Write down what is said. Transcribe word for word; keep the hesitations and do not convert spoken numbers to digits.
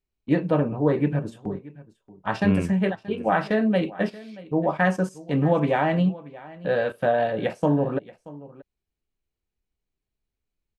يقدر ان هو يجيبها بسهوله، عشان امم تسهل عليه وعشان ما يبقاش هو حاسس ان هو بيعاني، آه، فيحصل له